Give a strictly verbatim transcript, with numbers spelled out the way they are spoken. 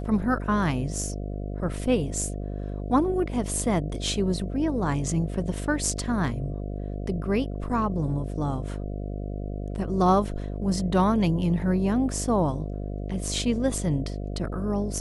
From her eyes, her face, one would have said that she was realizing for the first time the great problem of love. That love was dawning in her young soul as she listened to Earl's